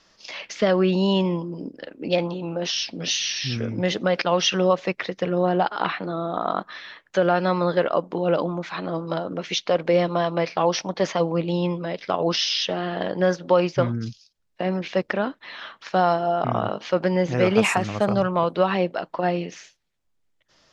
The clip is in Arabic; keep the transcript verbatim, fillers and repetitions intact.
سويين، يعني مش مش مم. مش ما يطلعوش اللي هو فكرة اللي هو لا احنا طلعنا من غير اب ولا ام فاحنا ما ما فيش تربية، ما, ما يطلعوش متسولين، ما يطلعوش آه، ناس بايظة. مم. فاهم الفكرة؟ ف... مم. فبالنسبة ايوه، لي حاسس ان انا حاسة انه فاهم. الموضوع هيبقى كويس.